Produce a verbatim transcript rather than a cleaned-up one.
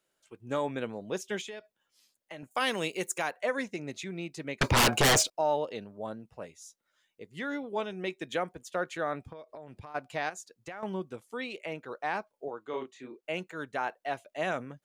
with no minimum listenership. And finally, it's got everything that you need to make a podcast all in one place. If you want to make the jump and start your own, own podcast, download the free Anchor app or go to anchor dot f m